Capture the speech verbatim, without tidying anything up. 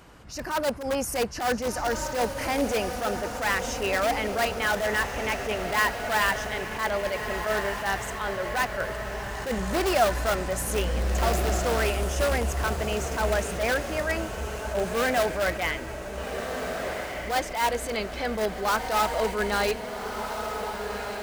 Chicago police say charges are still pending from the crash here, and right now they're not connecting that crash and catalytic converter thefts on the record. But video from the scene tells the story insurance companies tell us they're hearing over and over again. West Addison and Kimball blocked off overnight.